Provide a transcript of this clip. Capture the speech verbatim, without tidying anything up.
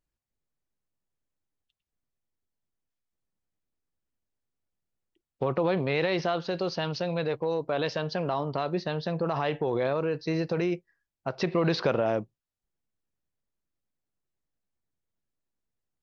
Photo भाई मेरे हिसाब से तो सैमसंग में देखो, पहले सैमसंग डाउन था, अभी सैमसंग थोड़ा हाइप हो गया है और चीजें थोड़ी अच्छी प्रोड्यूस कर रहा है।